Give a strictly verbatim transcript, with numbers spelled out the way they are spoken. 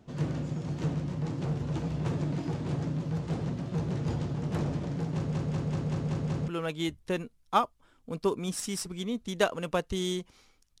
Belum lagi turn up untuk misi sebegini, tidak menepati